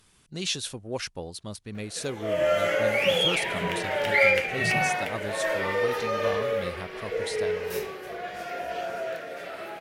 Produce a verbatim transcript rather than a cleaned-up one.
Niches for wash bowls must be made so roomy that when the first comers have taken their places, the others who are waiting around may have proper standing room.